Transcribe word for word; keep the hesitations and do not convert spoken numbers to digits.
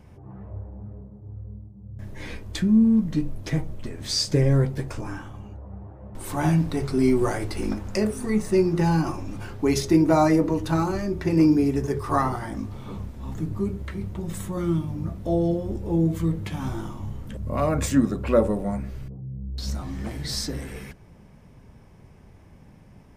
Two detectives stare at the clown, frantically writing everything down, wasting valuable time, pinning me to the crime, while the good people frown all over town. Aren't you the clever one? Some may say.